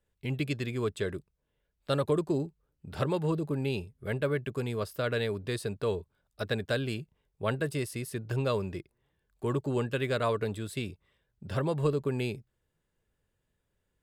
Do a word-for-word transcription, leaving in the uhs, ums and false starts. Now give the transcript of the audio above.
ఇంటికి తిరిగి వచ్చాడు. తన కొడుకు ధర్మబోధకుణ్ణి వెంటబెట్టుకుని వస్తాడనే ఉద్దేశంతో అతని తల్లి వంటచేసి సిద్ధంగా ఉంది. కొడుకు ఒంటరిగా రావటం చూసి ధర్మబోధకుణ్ణి